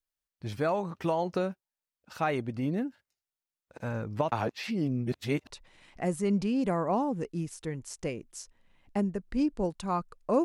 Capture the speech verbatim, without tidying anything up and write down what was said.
Dus welke klanten ga je bedienen? Uh, wat As indeed are all the eastern states, and the people talk